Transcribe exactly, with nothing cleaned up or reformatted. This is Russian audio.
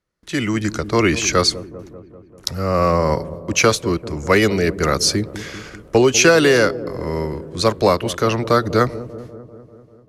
Те люди, которые сейчас э, участвуют в военной операции, получали э, зарплату, скажем так, да,